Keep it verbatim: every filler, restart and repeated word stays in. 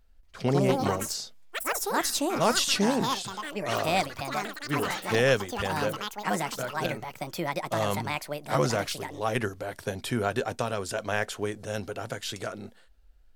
twenty-eight months. Lots changed. Lots changed. We were uh, heavy pandemic. We were heavy pandemic. Um, I was actually back lighter then. back then, too. I, I thought um, I was at max weight then. I was actually gotten... lighter back then, too. I, did, I thought I was at max weight then, but I've actually gotten